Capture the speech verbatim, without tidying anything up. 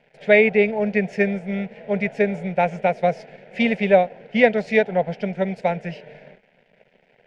Trading und den Zinsen und die Zinsen, das ist das, was viele, viele hier interessiert und auch bestimmt fünfundzwanzig